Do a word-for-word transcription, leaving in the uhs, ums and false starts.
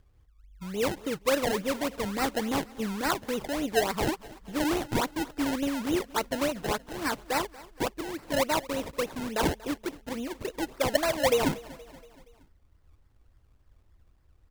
मेल supervisor दे कन्ना कन्ना इन्ना खुश हो गया है जिन्हें ऑफिस क्लीनिंग भी अपने ग्राहकों आस्ता अपनी सेवा पेशकश का एक प्रमुख उपकरण लड़िया।